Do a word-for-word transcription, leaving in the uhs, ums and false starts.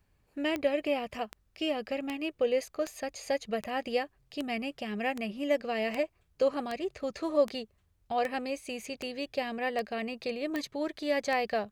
मैं डर गया था कि अगर मैंने पुलिस को सच सच बता दिया कि मैंने कैमरा नहीं लगवाया है, तो हमारी थू थू होगी और हमें सी सी टी वी कैमरा लगाने के लिए मजबूर किया जाएगा।